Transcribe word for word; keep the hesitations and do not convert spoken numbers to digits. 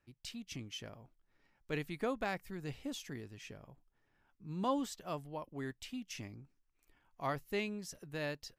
a teaching show. But if you go back through the history of the show, most of what we're teaching are things that